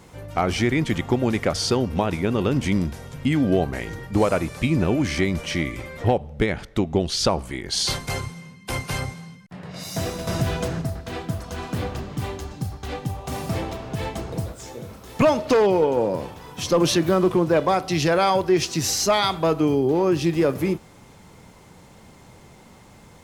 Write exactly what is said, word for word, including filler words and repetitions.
A gerente de comunicação Mariana Landim e o homem do Araripina Urgente, Roberto Gonçalves. Pronto! Estamos chegando com o debate geral deste sábado, hoje dia vinte.